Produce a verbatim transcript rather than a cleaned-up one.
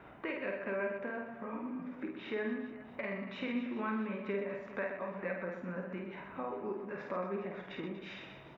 Take a character from fiction and change one major aspect of their personality. How would the story have changed?